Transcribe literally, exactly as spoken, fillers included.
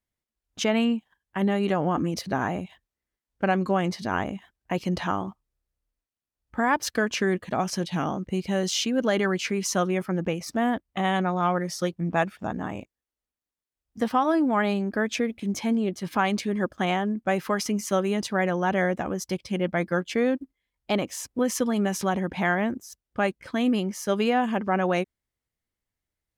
Jenny, I know you don't want me to die, but I'm going to die. I can tell. Perhaps Gertrude could also tell, because she would later retrieve Sylvia from the basement and allow her to sleep in bed for that night. The following morning, Gertrude continued to fine-tune her plan by forcing Sylvia to write a letter that was dictated by Gertrude and explicitly misled her parents by claiming Sylvia had run away.